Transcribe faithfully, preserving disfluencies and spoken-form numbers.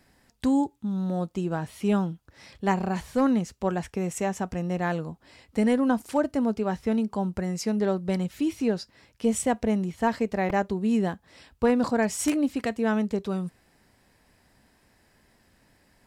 tu motivación, las razones por las que deseas aprender algo, tener una fuerte motivación y comprensión de los beneficios que ese aprendizaje traerá a tu vida, puede mejorar significativamente tu enfoque